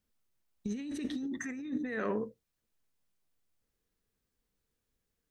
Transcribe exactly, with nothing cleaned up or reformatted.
Gente, que incrível!